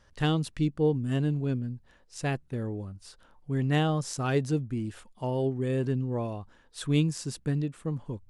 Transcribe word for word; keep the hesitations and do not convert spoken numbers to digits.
Townspeople, men and women, sat there once, where now sides of beef, all red and raw, swing suspended from hook,